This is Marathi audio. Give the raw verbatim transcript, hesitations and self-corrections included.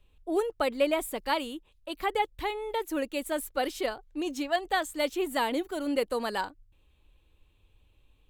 ऊन पडलेल्या सकाळी एखाद्या थंड झुळकेचा स्पर्श मी जिवंत असल्याची जाणीव करून देतो मला.